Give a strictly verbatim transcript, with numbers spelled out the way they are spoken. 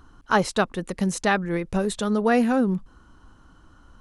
I stopped at the constabulary post on the way home.